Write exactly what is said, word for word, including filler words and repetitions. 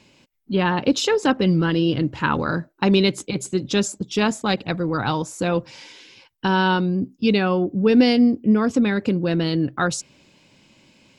Yeah, it shows up in money and power. I mean, it's it's the, just just like everywhere else. So, um, you know, women, North American women are